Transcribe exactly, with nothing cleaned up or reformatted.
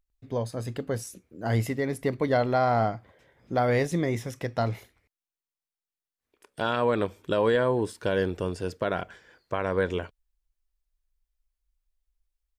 Plus, así que pues ahí si tienes tiempo ya la, la ves y me dices qué tal. Ah, bueno, la voy a buscar entonces para, para verla.